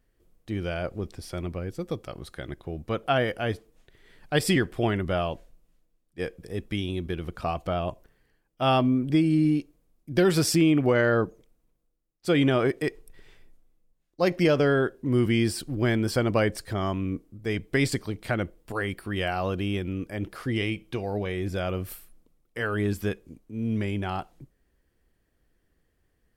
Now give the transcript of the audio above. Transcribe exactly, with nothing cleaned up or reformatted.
do that with the Cenobites. I thought that was kind of cool. But I, I, I see your point about it, it being a bit of a cop-out. Um, the there's a scene where, so, you know, it, it like the other movies, when the Cenobites come, they basically kind of break reality and, and create doorways out of areas that may not